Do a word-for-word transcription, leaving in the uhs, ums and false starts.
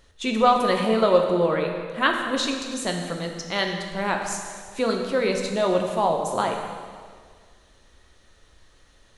She dwelt in a halo of glory, half wishing to descend from it, and, perhaps, feeling curious to know what a fall was like.